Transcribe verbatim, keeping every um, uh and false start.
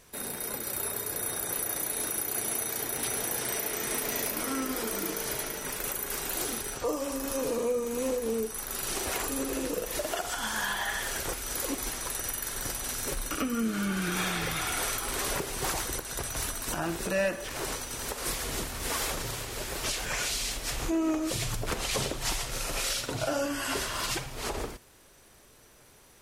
Alfred.